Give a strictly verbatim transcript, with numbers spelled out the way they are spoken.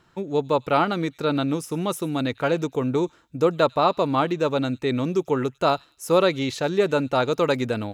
ಒಬ್ಬ ಪ್ರಾಣಮಿತ್ರನನ್ನು ಸುಮ್ಮಸುಮ್ಮನೆ ಕಳೆದುಕೊಂಡು ದೊಡ್ಡ ಪಾಪ ಮಾಡಿದವನಂತೆ ನೊಂದುಕೊಳ್ಳುತ್ತಾ ಸೊರಗಿ ಶಲ್ಯದಂತಾಗ ತೊಡಗಿದನು